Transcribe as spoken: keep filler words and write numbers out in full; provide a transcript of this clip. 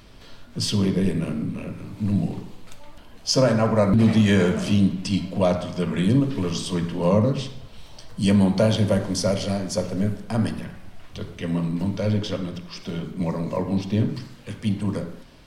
A sua ideia no, no, no muro. Será inaugurado no dia vinte e quatro de abril, pelas dezoito horas, e a montagem vai começar já exatamente amanhã. Portanto, que é uma montagem que geralmente custa, demora alguns tempos. A pintura